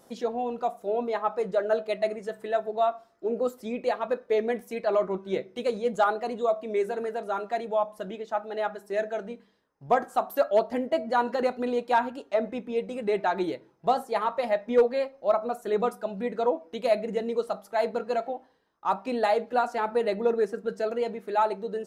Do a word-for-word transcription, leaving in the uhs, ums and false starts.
हो उनका फॉर्म यहाँ पे जनरल कैटेगरी से फिलअप होगा, उनको सीट यहाँ पे पेमेंट सीट अलॉट होती है। ठीक है, ये जानकारी जो आपकी मेजर मेजर जानकारी वो आप सभी के साथ मैंने यहाँ पे शेयर कर दी। बट सबसे ऑथेंटिक जानकारी अपने लिए क्या है कि एमपीपीएटी की डेट आ गई है। बस यहाँ पे हैप्पी हो गए और अपना सिलेबस कंप्लीट करो। ठीक है, एग्री जर्नी को सब्सक्राइब करके रखो। आपकी लाइव क्लास यहाँ पे रेगुलर बेसिस पे चल रही है। अभी फिलहाल एक दो दिन